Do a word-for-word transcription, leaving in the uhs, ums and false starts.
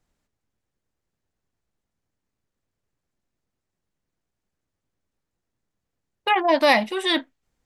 对对对，就是